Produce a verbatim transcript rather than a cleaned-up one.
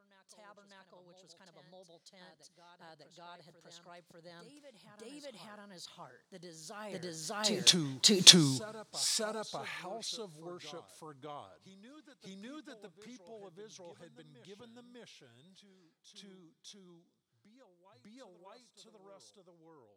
tabernacle, which was kind of a mobile tent uh, that God had prescribed for them. David had on his heart the desire, the desire to, to, to set up a, set up a house of worship for God. He knew that the, he knew that the people of Israel had been given the mission to, to, to be a light to the rest of the world.